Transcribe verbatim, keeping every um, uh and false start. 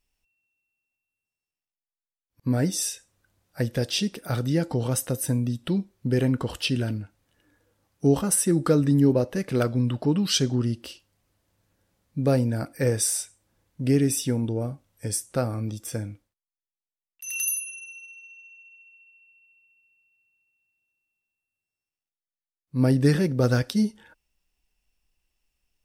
Maiz, aitatxik ardiak orraztatzen ditu beren kortxilan. Horra zeukaldino batek lagunduko du segurik. Baina ez, gereziondoa ez da handitzen. Maiderek badaki